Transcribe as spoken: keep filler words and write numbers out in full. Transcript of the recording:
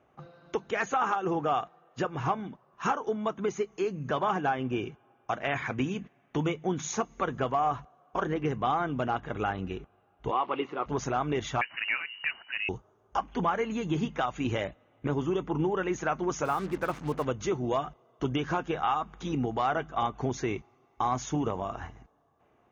तो कैसा हाल होगा जब हम हर उम्मत में से एक गवाह लाएंगे और ए हबीब तुम्हें उन सब पर गवाह और निगहबान बनाकर लाएंगे। तो आप अलैहिस्सलातु वस्सलाम ने इरशाद, अब तुम्हारे लिए यही काफी है। मैं हुजूर पुरनूर अलैहिस्सलातु वस्सलाम की तरफ मुतवज्जे हुआ तो देखा कि आपकी मुबारक आंखों से आंसू रवा है।